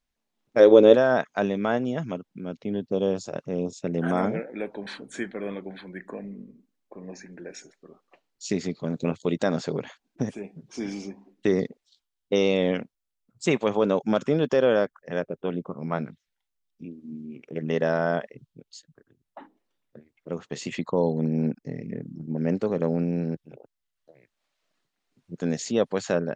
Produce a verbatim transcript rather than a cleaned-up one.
Eh, bueno, era Alemania, Mar- Martín Lutero es, es Ah, no, alemán. lo confu- sí, perdón, lo confundí con, con los ingleses, perdón. Sí, sí, con, con los puritanos, seguro. Sí, sí, sí, sí. Sí, eh, sí, pues bueno, Martín Lutero era, era católico romano y él era, eh, para algo específico, un eh, momento que era un, pertenecía pues